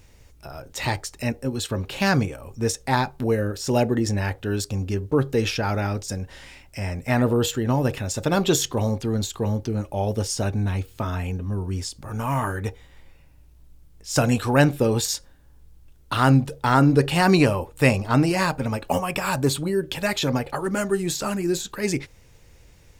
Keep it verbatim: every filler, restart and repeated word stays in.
uh, text, and it was from Cameo, this app where celebrities and actors can give birthday shout outs and, and anniversary and all that kind of stuff. And I'm just scrolling through and scrolling through, and all of a sudden I find Maurice Benard, Sonny Corinthos, on on the Cameo thing, on the app. And I'm like, oh my God, this weird connection. I'm like, I remember you, Sonny. This is crazy.